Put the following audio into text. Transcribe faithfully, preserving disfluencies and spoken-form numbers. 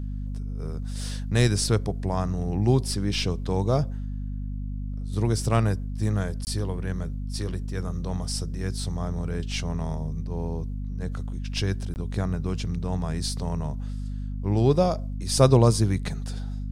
ne ide sve po planu, luci više od toga. S druge strane, Tina je cijelo vrijeme, cijeli tjedan doma sa djecom, ajmo reći, ono, do nekakvih četiri, dok ja ne dođem doma, isto ono, luda, i sad dolazi vikend.